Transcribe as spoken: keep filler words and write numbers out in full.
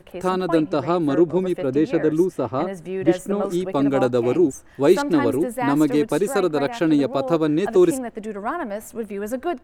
ರಾಜಸ್ಥಾನದಂತಹ ಮರುಭೂಮಿ ಪ್ರದೇಶದಲ್ಲೂ ಸಹ ವಿಷ್ಣು ಈ ಪಂಗಡದವರು ವೈಷ್ಣವರು ನಮಗೆ ಪರಿಸರದ ರಕ್ಷಣೆಯ ಪಥವನ್ನೇ ತೋರಿಸುತ್ತಾರೆ.